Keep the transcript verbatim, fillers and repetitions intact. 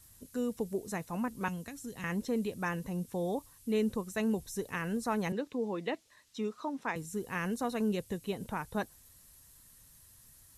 cư phục vụ giải phóng mặt bằng các dự án trên địa bàn thành phố nên thuộc danh mục dự án do nhà nước thu hồi đất, chứ không phải dự án do doanh nghiệp thực hiện thỏa thuận.